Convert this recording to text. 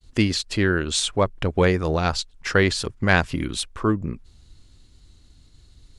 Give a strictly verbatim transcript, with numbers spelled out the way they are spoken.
These tears swept away the last trace of Matthew's prudence.